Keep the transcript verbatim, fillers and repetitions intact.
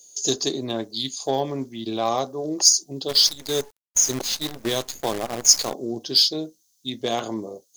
Energieformen wie Ladungsunterschiede sind viel wertvoller als chaotische wie Wärme.